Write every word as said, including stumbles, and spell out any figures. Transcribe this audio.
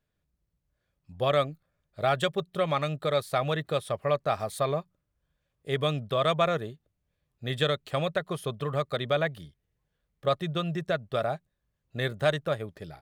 ବରଂ ରାଜପୁତ୍ରମାନଙ୍କର ସାମରିକ ସଫଳତା ହାସଲ ଏବଂ ଦରବାରରେ ନିଜର କ୍ଷମତାକୁ ସୁଦୃଢ଼ କରିବା ଲାଗି ପ୍ରତିଦ୍ୱନ୍ଦ୍ୱିତା ଦ୍ୱାରା ନିର୍ଦ୍ଧାରିତ ହେଉଥିଲା ।